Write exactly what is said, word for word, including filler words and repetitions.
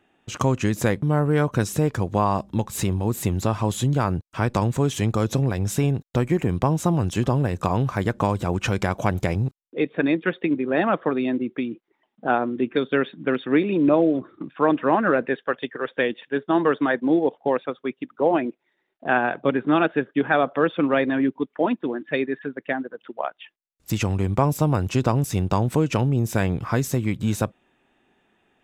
區主席 Mario Caseco 話：目前冇潛在候選人喺黨魁選舉中領先，對於聯邦新民主黨嚟講係一個有趣嘅困境。It's an interesting dilemma for the N D P, um, because there's there's really no front runner at this particular stage. These numbers might move, of course, as we keep going, uh, but it's not as if you have a person right now you could point to and say this is the candidate to watch. 自從聯邦新民主黨前黨魁總面成喺四月二十